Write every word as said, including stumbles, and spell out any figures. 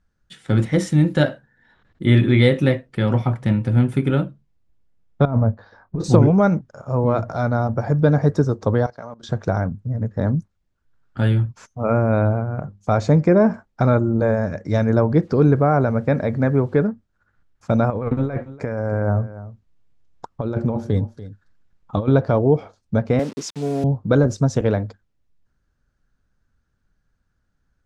فبتحس ان انت رجعت لك روحك تاني، انت فاهم الفكرة؟ فاهمك. بص وب... عموما هو مم. انا بحب انا حته الطبيعه كمان بشكل عام، يعني فاهم. ايوه. آه فعشان كده انا ال- يعني لو جيت تقول لي بقى على مكان اجنبي وكده، فانا هقول لك آه هقول لك نروح فين. هقول لك هروح مكان اسمه بلد اسمها سريلانكا.